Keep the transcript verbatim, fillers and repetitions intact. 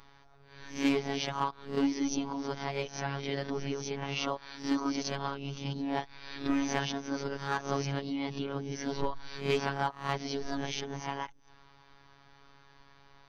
四月三十号，有一次进工作太累，小杨觉得肚子有些难受，随后就前往云田医院。突然想上厕所的他走进了医院顶楼女厕所，没想到孩子就这么生了下来。